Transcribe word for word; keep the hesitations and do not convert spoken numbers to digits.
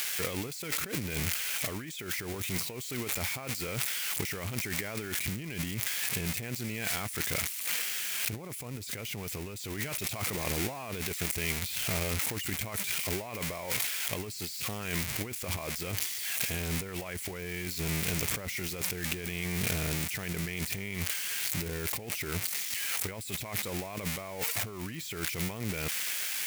Alyssa Crittenden, a researcher working closely with the Hadza, which are a hunter-gatherer community in Tanzania, Africa. And what a fun discussion with Alyssa. We got to talk about a lot of different things. Uh, of course, we talked a lot about Alyssa's time with the Hadza and their life ways and, and the pressures that they're getting and trying to maintain their culture. We also talked a lot about her research among them.